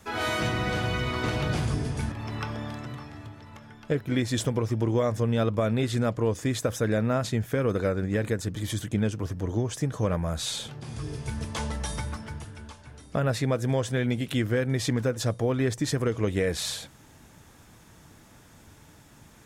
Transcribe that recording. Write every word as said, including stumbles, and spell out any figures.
Εκκλήσεις στον Πρωθυπουργό Άνθονι Αλμπανίζη να προωθήσει τα αυστραλιανά συμφέροντα κατά τη διάρκεια της επίσκεψης του Κινέζου Πρωθυπουργού στην χώρα μας. Ανασχηματισμός στην ελληνική κυβέρνηση μετά τις απώλειες στις ευρωεκλογές.